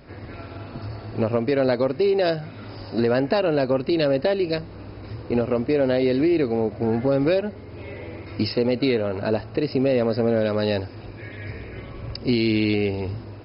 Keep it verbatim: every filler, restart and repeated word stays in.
Nos rompieron la cortina, levantaron la cortina metálica y nos rompieron ahí el vidrio, como, como pueden ver, y se metieron a las tres y media más o menos de la mañana. Y